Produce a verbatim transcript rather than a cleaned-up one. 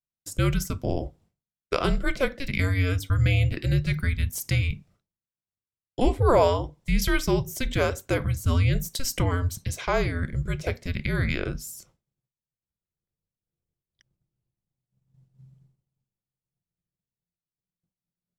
is noticeable. The unprotected areas remained in a degraded state. Overall, these results suggest that resilience to storms is higher in protected areas.